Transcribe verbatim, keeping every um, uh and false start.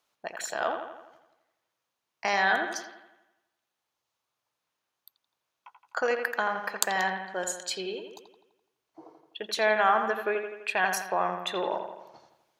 like so. And click on Command plus T to turn on the free transform tool.